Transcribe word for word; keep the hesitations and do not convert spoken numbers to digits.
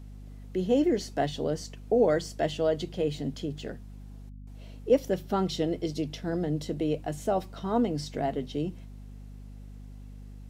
behavior specialist, or special education teacher. If the function is determined to be a self-calming strategy,